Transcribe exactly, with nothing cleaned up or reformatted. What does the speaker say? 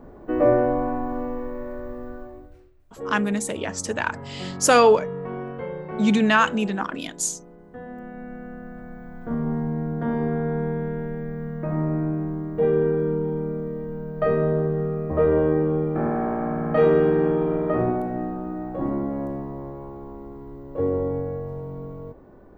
I'm going to say yes to that. So you do not need an audience.